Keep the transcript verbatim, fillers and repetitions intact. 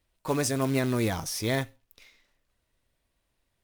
come se non mi annoiassi, eh.